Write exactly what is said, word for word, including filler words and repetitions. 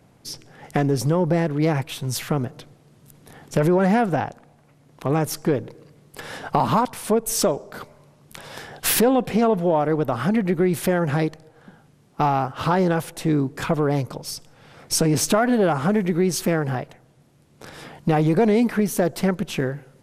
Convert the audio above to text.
and there's no bad reactions from it. Does everyone have that? Well, that's good. A hot foot soak. Fill a pail of water with one hundred degree Fahrenheit, uh, high enough to cover ankles. So you started at one hundred degrees Fahrenheit. Now you're going to increase that temperature